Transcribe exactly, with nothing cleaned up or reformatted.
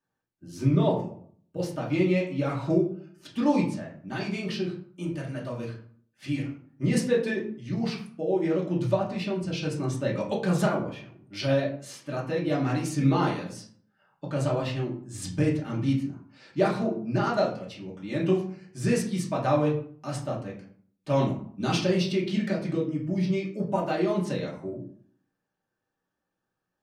Znowu postawienie Yahoo w trójce największych internetowych firm. Niestety już w połowie roku dwa tysiące szesnastego okazało się, że strategia Marisy Myers okazała się zbyt ambitna. Yahoo nadal traciło klientów, zyski spadały, a statek tonął. Na szczęście kilka tygodni później upadające Yahoo